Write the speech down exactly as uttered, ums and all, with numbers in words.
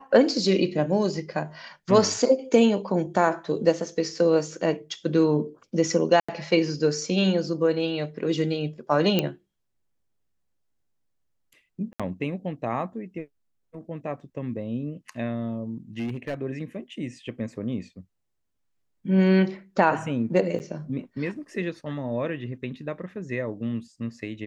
antes de ir pra música, Hum. você tem o contato dessas pessoas, é, tipo, do, desse lugar que fez os docinhos, o bolinho pro Juninho e pro Paulinho? Então, tem um contato e tem um contato também ah, de recreadores infantis. Você já pensou nisso? Hum, tá, Assim, beleza. me- mesmo que seja só uma hora, de repente dá para fazer alguns, não sei, de